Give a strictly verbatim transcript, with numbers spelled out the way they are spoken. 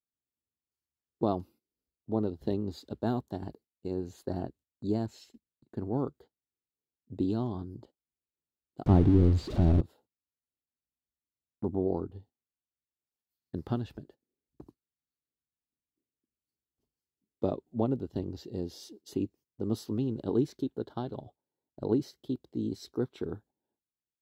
Well, one of the things about that is that, yes, you can work beyond the ideas of reward and punishment. But one of the things is, see, the Muslimin at least keep the title, at least keep the scripture